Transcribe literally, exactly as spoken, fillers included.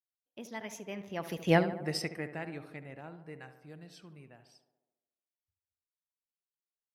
Es la residencia oficial del Secretario General de Naciones Unidas.